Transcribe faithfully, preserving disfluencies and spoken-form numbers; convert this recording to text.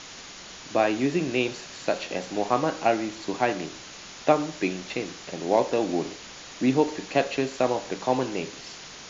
By using names such as Mohammad Arif Suhaimi, Thum Ping Tjin, and Walter Woon, we hope to capture some of the common names.